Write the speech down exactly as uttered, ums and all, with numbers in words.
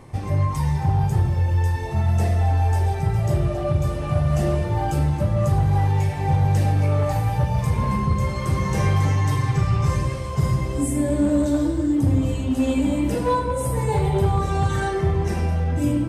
Giờ này nhẹ bóng xe loan